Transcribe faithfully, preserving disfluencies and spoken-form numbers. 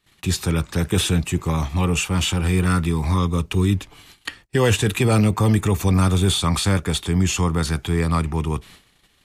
Tisztelettel köszöntjük a Marosvásárhelyi Rádió hallgatóit. Jó estét kívánok, a mikrofonnál az Összhang szerkesztő műsorvezetője, Nagy Bodó